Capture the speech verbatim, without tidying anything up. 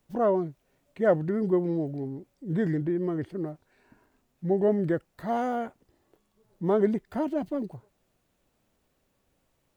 Furawa kiya duk ngwam ngigindi mang thuna mungom da ka mang li kata pankwa.